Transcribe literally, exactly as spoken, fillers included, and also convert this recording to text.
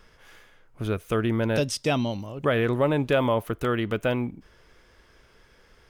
was it a thirty minute? That's demo mode. Right. It'll run in demo for thirty, but then